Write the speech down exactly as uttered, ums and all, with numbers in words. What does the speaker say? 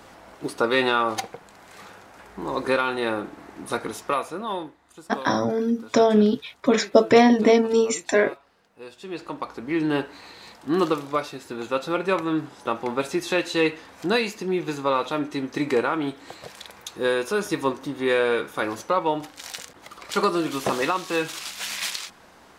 ustawienia, no generalnie zakres pracy, no wszystko. Antoni, portfopel de mister. Z czym jest kompatybilny? No to właśnie z tym wyzwalaczem radiowym, z lampą wersji trzeciej, no i z tymi wyzwalaczami, tymi triggerami, co jest niewątpliwie fajną sprawą. Przechodząc już do samej lampy,